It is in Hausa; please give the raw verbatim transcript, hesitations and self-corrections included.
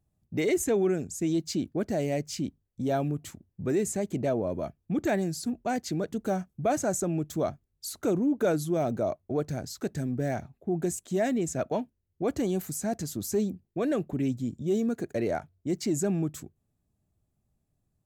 Da ya isa wurin sai ya ce wata ya ce ya mutu ba zai sake dawowa ba. Mutanen sun ɓaci matuka ba sa son mutuwa. Suka ruga zuwa ga wata suka tambaya ko gaskiya ne saƙon. Watan ya fusata sosai. Wannan kurege ya yi maka ƙarya ya ce zan mutu.